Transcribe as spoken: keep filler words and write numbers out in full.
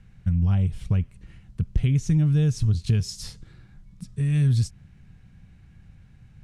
and life. Like the pacing of this was just, it was just